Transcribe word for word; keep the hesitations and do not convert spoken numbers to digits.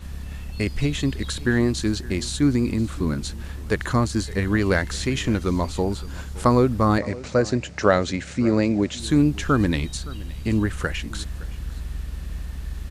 A patient experiences a soothing influence that causes a relaxation of the muscles, followed by a pleasant, drowsy feeling which soon terminates in refreshing sleep.